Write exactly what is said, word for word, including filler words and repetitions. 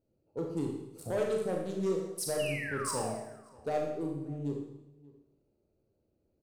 Okay, Freunde, Familie, zwanzig Prozent. Dann irgendwie